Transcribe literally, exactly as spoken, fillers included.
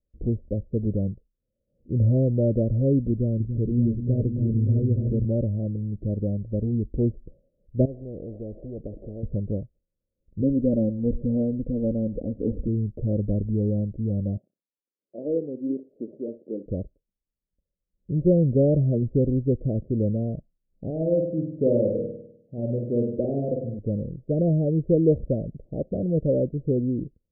پشت بسته بودند. اینها مادرهایی بودند که روی سر گونی‌های خرما را حمل می‌کردند و روی پشت وزن اضافی بچه‌هاشان را. نمی‌دانند مرغ‌ها می‌توانند از عهده این کار بر بیایند یا نه. آقای مدیر شوخی‌اش گل کرد. اینجا انگار همیشه روز تعطیل نه. همه چیز داره. همه جا برق می‌زنه. زنها همیشه لختند. حتما متوجه شدی.